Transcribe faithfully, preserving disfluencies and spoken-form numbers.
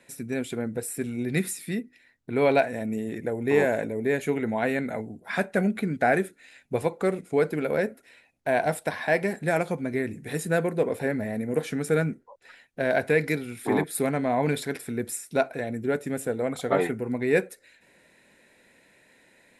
بس الدنيا مش تمام، بس اللي نفسي فيه اللي هو لا يعني لو اه. ليا لو ليا شغل معين، او حتى ممكن انت عارف بفكر في وقت من الاوقات آه، افتح حاجه ليها علاقه بمجالي، بحيث ان انا برضه ابقى فاهمها، يعني ما اروحش مثلا آه، اتاجر في مم. لبس وانا ما عمري ما اشتغلت في اللبس. لا يعني دلوقتي مثلا لو انا شغال في ايوه. البرمجيات،